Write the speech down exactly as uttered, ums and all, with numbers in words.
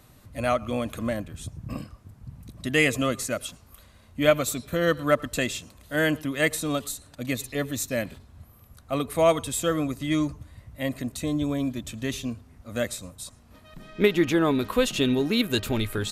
and outgoing commanders. Today is no exception. You have a superb reputation, earned through excellence against every standard. I look forward to serving with you and continuing the tradition of excellence. Major General McQuestion will leave the twenty-first